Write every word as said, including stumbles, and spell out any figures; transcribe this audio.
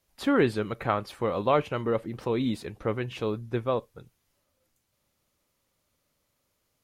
Tourism accounts for a large number of employees in provincial development.